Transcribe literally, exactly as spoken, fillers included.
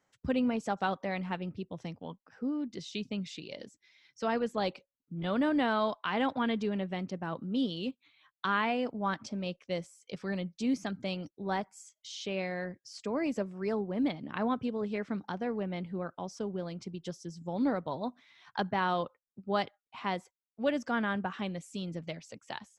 putting myself out there and having people think, well, who does she think she is? So I was like, no, no, no, I don't want to do an event about me. I want to make this, if we're going to do something, let's share stories of real women. I want people to hear from other women who are also willing to be just as vulnerable about what has what has gone on behind the scenes of their success.